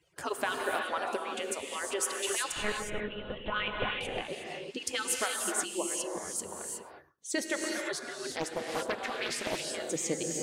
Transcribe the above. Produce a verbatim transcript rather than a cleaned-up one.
co-founder of one of the region's largest child care facilities, died yesterday. Details from K C U R's reports. Sister Prune was known as the laboratory city of Kansas City.